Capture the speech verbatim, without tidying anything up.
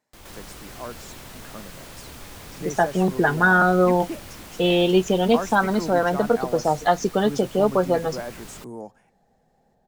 Está aquí inflamado. Eh, le hicieron exámenes, obviamente, porque pues así con el chequeo, pues él no se...